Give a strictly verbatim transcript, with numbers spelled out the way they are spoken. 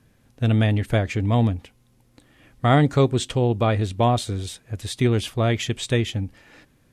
than a manufactured moment. Myron Cope was told by his bosses at the Steelers' flagship station